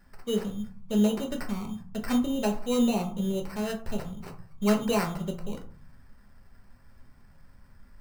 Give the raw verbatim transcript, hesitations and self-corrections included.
Susan, the make of the car, accompanied by four men in the attire of peasants, went down to the port.